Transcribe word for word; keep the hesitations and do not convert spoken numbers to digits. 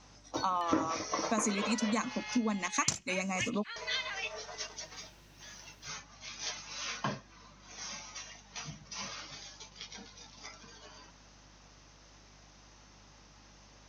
เอ่อ facility ทุกอย่างครบถ้วนนะคะเดี๋ยวยังไงตัวลูก